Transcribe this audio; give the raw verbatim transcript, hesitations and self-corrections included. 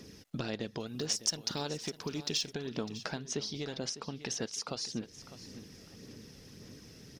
Bei der Bundeszentrale für politische Bildung kann sich jeder das Grundgesetz kosten.